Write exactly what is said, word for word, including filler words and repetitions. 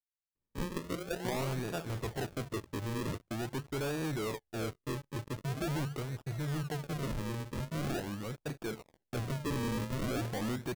No, no te preocupes, pues mira, tuvo que ser aéreo o pues es un poco referente, igual, ¿no? Es que la gente del fondo te